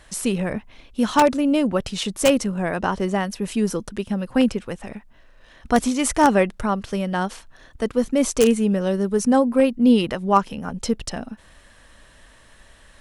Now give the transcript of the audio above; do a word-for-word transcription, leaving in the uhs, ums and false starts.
see her. He hardly knew what he should say to her about his aunt's refusal to become acquainted with her. But he discovered, promptly enough, that with Miss Daisy Miller there was no great need of walking on tiptoe.